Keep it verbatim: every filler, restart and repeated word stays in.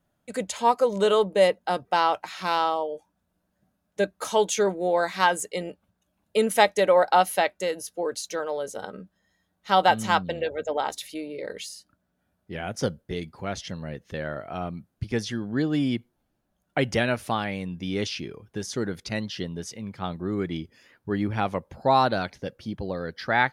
you could talk a little bit about how the culture war has in, infected or affected sports journalism, how that's mm. happened over the last few years. Yeah, that's a big question right there, um, because you're really identifying the issue, this sort of tension, this incongruity, where you have a product that people are attracted